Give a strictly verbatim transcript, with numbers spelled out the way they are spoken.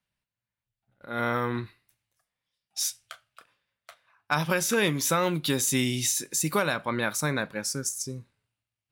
Euh... Après ça, il me semble que c'est... C'est quoi la première scène après ça, c'est-tu?